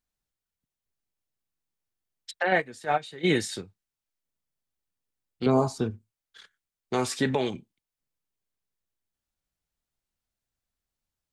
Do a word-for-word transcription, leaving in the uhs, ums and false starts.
Sério, você acha isso? Nossa, nossa, que bom.